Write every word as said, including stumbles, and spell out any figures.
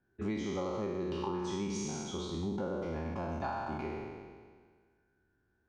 reso dalla febbre del collezionista, sostenuta da finalità didattiche.